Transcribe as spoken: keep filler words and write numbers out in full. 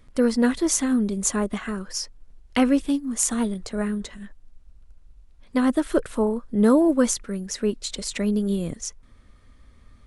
There was not a sound inside the house. Everything was silent around her. Neither footfall nor whisperings reached her straining ears.